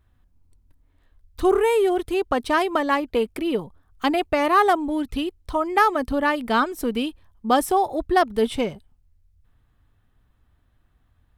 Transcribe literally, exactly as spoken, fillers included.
થુરૈયુરથી પચાઈમલાઈ ટેકરીઓ અને પેરામ્બલૂરથી થોંડામંથુરાઈ ગામ સુધી બસો ઉપલબ્ધ છે.